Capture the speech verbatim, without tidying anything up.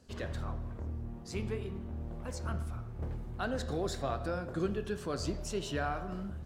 Der Traum. Sehen wir ihn als Anfang. Annes Großvater gründete vor siebzig Jahren